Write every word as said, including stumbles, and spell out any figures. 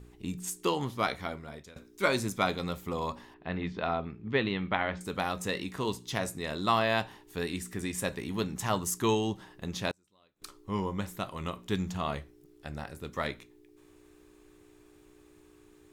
He storms back home later, throws his bag on the floor, and he's um, really embarrassed about it. He calls Chesney a liar for because he said that he wouldn't tell the school, and Ches is like, oh, I messed that one up, didn't I? And that is the break.